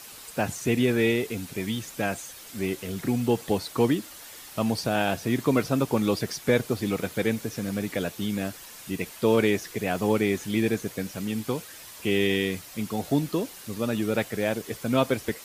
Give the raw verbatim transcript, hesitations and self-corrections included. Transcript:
esta serie de entrevistas de El Rumbo Post-COVID. Vamos a seguir conversando con los expertos y los referentes en América Latina, directores, creadores, líderes de pensamiento, que en conjunto nos van a ayudar a crear esta nueva perspectiva